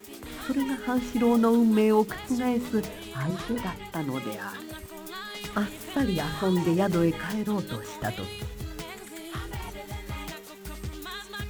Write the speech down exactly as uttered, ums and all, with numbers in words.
それが半四郎の運命を覆す相手だったのである。あっさり遊んで宿へ帰ろうとしたとき、